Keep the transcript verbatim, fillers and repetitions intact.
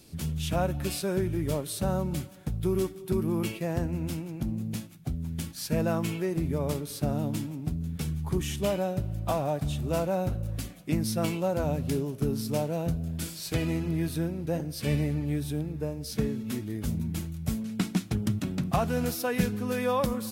Şarkı söylüyorsam durup dururken, selam veriyorsam kuşlara, ağaçlara, insanlara, yıldızlara, senin yüzünden, senin yüzünden sevgilim. Adını sayıklıyorsam